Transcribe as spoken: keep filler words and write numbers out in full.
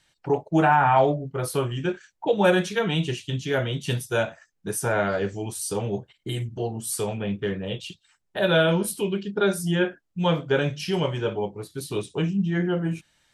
procurar algo para sua vida, como era antigamente. Acho que antigamente, antes da, dessa evolução ou evolução da internet, era o estudo que trazia uma garantia, uma vida boa para as pessoas. Hoje em dia eu já vejo.